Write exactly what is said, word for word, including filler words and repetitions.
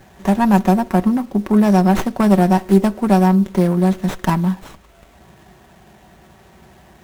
Està rematada per una cúpula de base quadrada i decorada amb teules d'escames.